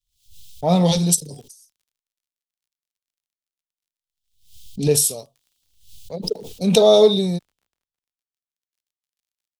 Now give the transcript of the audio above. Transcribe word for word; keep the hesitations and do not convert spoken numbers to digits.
وانا الوحيد اللي لسه باخد. لسه. انت انت بقى قول لي.